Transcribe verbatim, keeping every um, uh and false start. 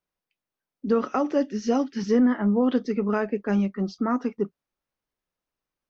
Door altijd dezelfde zinnen en woorden te gebruiken kan je kunstmatig de